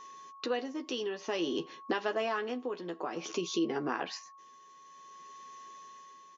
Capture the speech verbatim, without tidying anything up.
Dywedodd y dyn wrtha i na fyddai angen bod yn y gwaith dydd Llun a Mawrth.